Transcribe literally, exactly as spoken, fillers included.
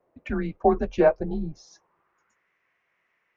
Victory for the Japanese.